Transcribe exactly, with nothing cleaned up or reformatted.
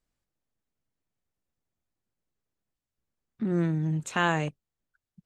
อืมใช่